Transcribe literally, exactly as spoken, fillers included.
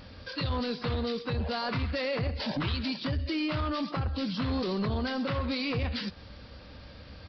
Sono senza di te, mi dicesti io non parto, giuro non andrò via.